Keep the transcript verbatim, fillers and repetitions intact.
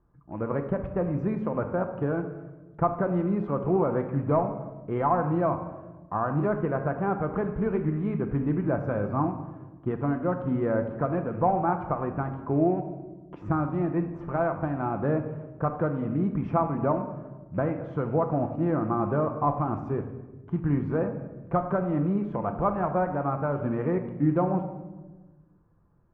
On devrait capitaliser sur le fait que Kotkaniemi se retrouve avec Udon et Armia. Armia qui est l'attaquant à peu près le plus régulier depuis le début de la saison, qui est un gars qui, euh, qui connaît de bons matchs par les temps qui courent, qui s'en vient d'un petit frère finlandais, Kotkaniemi, puis Charles Hudon, ben, se voit confier un mandat offensif. Qui plus est, Kotkaniemi, sur la première vague d'avantage numérique, Hudon